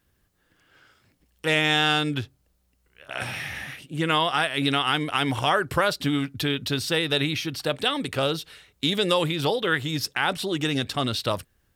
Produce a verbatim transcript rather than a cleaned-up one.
And, uh, you know, I you know I'm I'm hard pressed to to to say that he should step down, because even though he's older, he's absolutely getting a ton of stuff